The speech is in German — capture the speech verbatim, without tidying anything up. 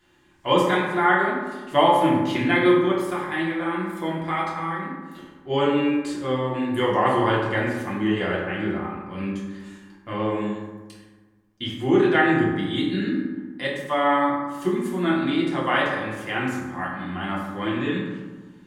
Ausgangslage: Ich war auf einen Kindergeburtstag eingeladen vor ein paar Tagen und ähm, ja, war so halt die ganze Familie halt eingeladen. Und ähm, ich wurde dann gebeten, etwa fünfhundert Meter weiter entfernt zu parken mit meiner Freundin.